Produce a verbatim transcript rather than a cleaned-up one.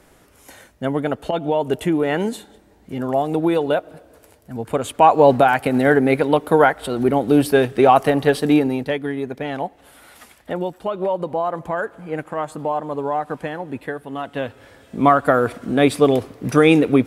Then we're going to plug weld the two ends in along the wheel lip, and we'll put a spot weld back in there to make it look correct so that we don't lose the, the authenticity and the integrity of the panel. And we'll plug weld the bottom part in across the bottom of the rocker panel. Be careful not to mark our nice little drain that we